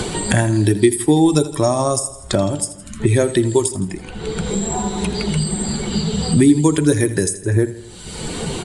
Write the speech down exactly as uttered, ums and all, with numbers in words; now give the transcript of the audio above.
And before the class starts, we have to import something. We imported the headers. The head